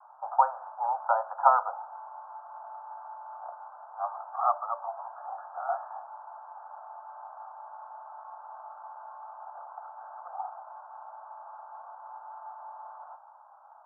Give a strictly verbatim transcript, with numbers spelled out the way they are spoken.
weight inside the carbon. I'm going to prop it up a little bit here, Josh.